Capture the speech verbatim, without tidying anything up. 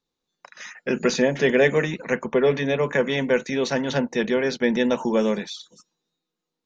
El presidente Gregory recuperó el dinero que había invertido años anteriores vendiendo a jugadores.